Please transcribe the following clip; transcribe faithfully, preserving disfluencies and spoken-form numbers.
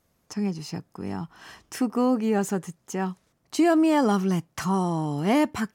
청해 주셨고요. 두 곡 이어서 듣죠. 주현미의 러브레터에 박